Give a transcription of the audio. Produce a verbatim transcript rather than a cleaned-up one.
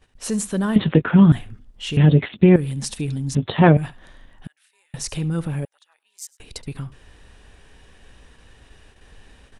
Since the night of the crime, she had experienced feelings of terror, and fears came over her that are easily to become.